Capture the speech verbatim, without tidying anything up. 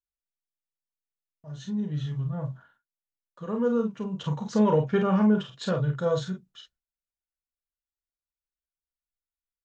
아 신입이시구나. 그러면은 좀 적극성을 어필을 하면 좋지 않을까 싶